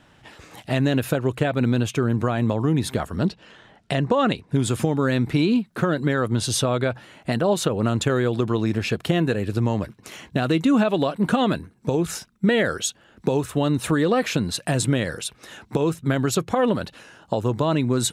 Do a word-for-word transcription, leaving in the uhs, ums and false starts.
and then a federal cabinet minister in Brian Mulroney's government, and Bonnie, who's a former M P, current mayor of Mississauga, and also an Ontario Liberal leadership candidate at the moment. Now, they do have a lot in common. Both mayors. Both won three elections as mayors. Both members of Parliament, although Bonnie was